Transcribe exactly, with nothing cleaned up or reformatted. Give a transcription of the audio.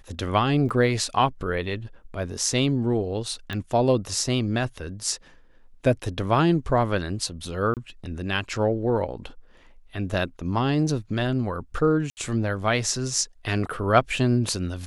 The divine grace operated by the same rules and followed the same methods that the divine providence observed in the natural world, and that the minds of men were purged from their vices and corruptions in the